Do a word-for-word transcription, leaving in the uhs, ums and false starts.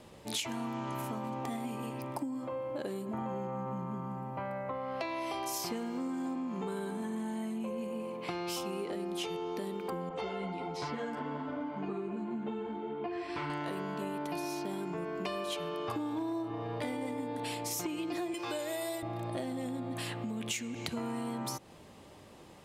trong vòng tay của anh. Sớm mai khi anh chợt tan cùng với những giấc mơ, anh đi thật xa một nơi chẳng có em. Xin hãy bên em một chút thôi em.